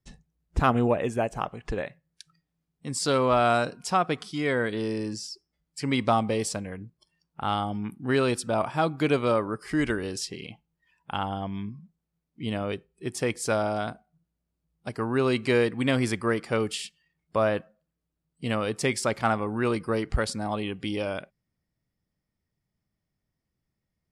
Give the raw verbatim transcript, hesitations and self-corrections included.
Tommy, what is that topic today? And so uh topic here is, it's going to be Bombay centered. Um, really, it's about how good of a recruiter is he. Um, you know, it, it takes uh, like a really good, we know he's a great coach, but, you know, it takes like kind of a really great personality to be a,